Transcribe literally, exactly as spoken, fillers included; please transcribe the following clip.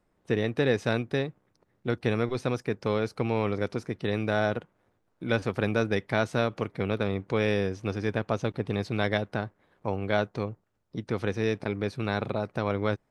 Sería interesante. Lo que no me gusta más que todo es como los gatos que quieren dar las ofrendas de casa, porque uno también pues, no sé si te ha pasado que tienes una gata o un gato y te ofrece tal vez una rata o algo